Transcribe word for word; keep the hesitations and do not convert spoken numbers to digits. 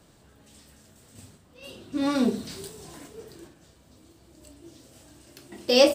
taste